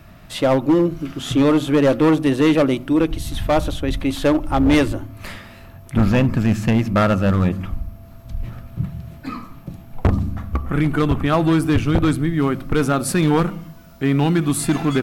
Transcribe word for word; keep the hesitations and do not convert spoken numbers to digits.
Se algum dos senhores vereadores deseja a leitura, que se faça a sua inscrição à mesa. duzentos e seis barra zero oito. Rincão do Pinhal, dois de junho de dois mil e oito. Prezado senhor, em nome do Círculo de